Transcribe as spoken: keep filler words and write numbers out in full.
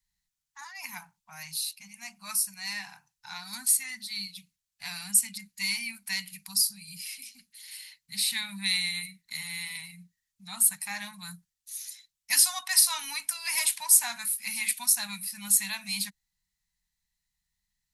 Ai, rapaz, aquele negócio, né? A ânsia de, de- a ânsia de ter e o tédio de possuir. Deixa eu ver. é, Nossa, caramba. Eu sou uma pessoa muito irresponsável, irresponsável financeiramente.